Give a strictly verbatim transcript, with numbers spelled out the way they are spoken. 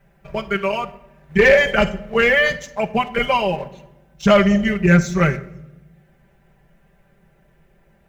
upon the Lord, they that wait upon the Lord shall renew their strength.